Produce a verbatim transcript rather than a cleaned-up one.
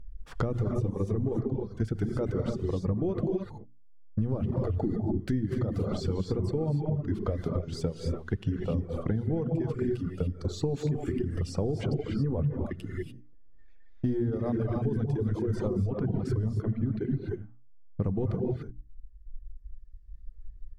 вкатываться в разработку. Если ты вкатываешься в разработку, неважно какую, ты вкатываешься в операционку, ты вкатываешься в какие-то фреймворки, в какие-то тусовки, в какие-то сообщества, неважно какие. И рано или поздно тебе приходится работать на своем компьютере. Работать.